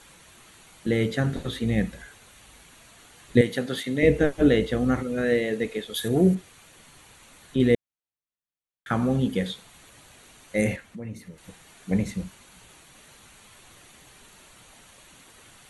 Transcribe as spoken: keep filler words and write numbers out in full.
le echan tocineta, le echan tocineta, le echan una rueda de, de queso cebú y le echan jamón y queso. Es buenísimo, buenísimo.